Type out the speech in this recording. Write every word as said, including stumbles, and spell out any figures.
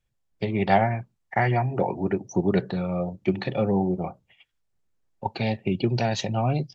cái gì đã khá giống đội vô địch vừa vô địch ờ, chung kết Euro rồi. Ok, thì chúng ta sẽ nói